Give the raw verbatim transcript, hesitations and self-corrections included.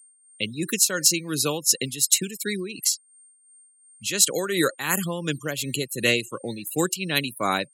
and you could start seeing results in just two to three weeks. Just order your at-home impression kit today for only fourteen ninety-five